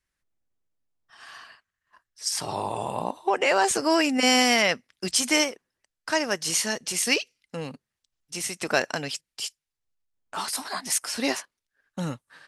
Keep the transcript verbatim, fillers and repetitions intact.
それはすごいね。うちで、彼は自炊、自炊うん。自炊っていうか、あの、ひひあ、そうなんですか。それは、うん。